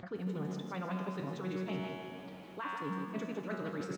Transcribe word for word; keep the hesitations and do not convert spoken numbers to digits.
Directly influenced by an electrical signal to reduce pain. Lastly, intrathecal drug delivery system.